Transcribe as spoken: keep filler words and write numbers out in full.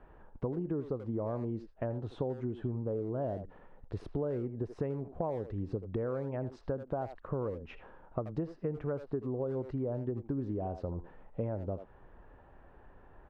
The leaders of the armies and the soldiers whom they led displayed the same qualities of daring and steadfast courage, of disinterested loyalty and enthusiasm, and of